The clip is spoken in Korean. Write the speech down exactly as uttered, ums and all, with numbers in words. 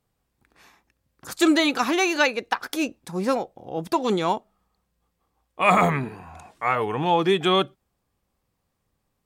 그쯤 되니까 할 얘기가 이게 딱히 더 이상 없더군요. 아, 아유 그러면 어디 저